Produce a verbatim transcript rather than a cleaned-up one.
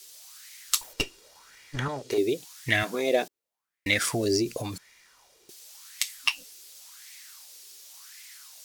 Nahotebi nahwera nefuzi om